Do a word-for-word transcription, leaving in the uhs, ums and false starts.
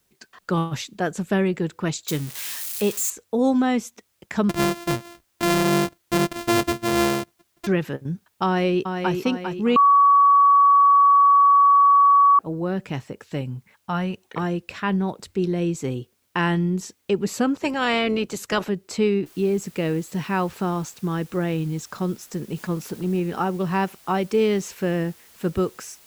Gosh, that's a very good question. It's almost com- driven. I, I, I think I, I really a work ethic thing. I, I cannot be lazy. And it was something I only discovered two years ago as to how fast my brain is constantly, constantly moving. I will have ideas for, for books